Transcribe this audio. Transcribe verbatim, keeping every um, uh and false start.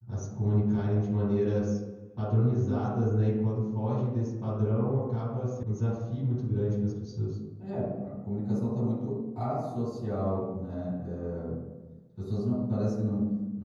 a se comunicarem de maneiras padronizadas, né? E quando fogem desse padrão, acaba sendo um desafio muito grande para as pessoas. É, a comunicação está muito associal, né? É, as pessoas não, parece que não,